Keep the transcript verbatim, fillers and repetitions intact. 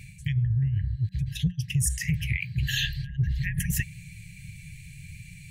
in the room. The clock is ticking, and everything